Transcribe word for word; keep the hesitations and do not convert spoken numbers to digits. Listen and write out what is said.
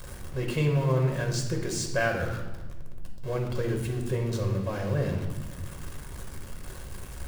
They came on as thick as spatter. One played a few things on the violin.